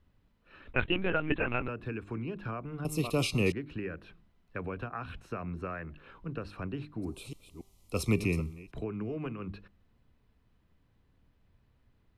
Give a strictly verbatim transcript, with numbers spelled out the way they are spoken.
Nachdem wir dann miteinander telefoniert haben, hat sich das schnell geklärt. Er wollte achtsam sein und das fand ich gut. Das mit den Pronomen und